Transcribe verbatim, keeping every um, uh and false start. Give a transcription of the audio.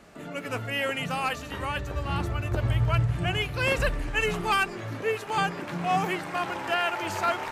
Look at the fear in his eyes as he rides to the last one. It's a big one, and he clears it, and he's won. He's won. Oh, his mum and dad will be so